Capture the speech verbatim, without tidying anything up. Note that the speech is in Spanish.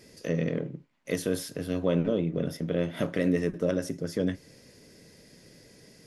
Eh, eso es, eso es bueno y bueno, siempre aprendes de todas las situaciones.